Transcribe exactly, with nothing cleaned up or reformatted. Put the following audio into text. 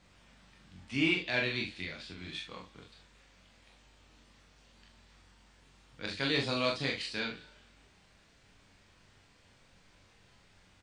Det är det viktigaste budskapet. Jag ska läsa några texter